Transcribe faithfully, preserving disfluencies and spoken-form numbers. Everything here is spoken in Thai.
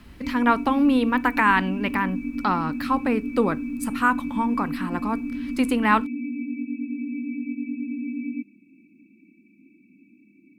ทางเราต้องมีมาตรการในการเอ่อเข้าไปตรวจสภาพของห้องก่อนค่ะแล้วก็จริงๆแล้ว